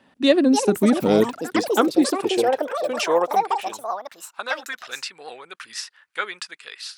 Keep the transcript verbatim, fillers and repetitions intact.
The evidence that we've heard is amply sufficient to ensure a conviction, and there will be plenty more when the police go into the case.